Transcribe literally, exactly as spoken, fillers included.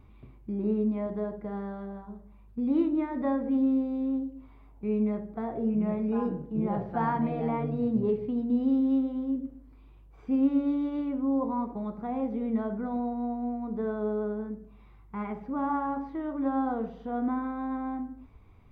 Ligne de cœur, ligne de vie, une, une, une, ligne, femme, une, une femme et la ligne est finie. Si vous rencontrez une blonde, un soir sur le chemin,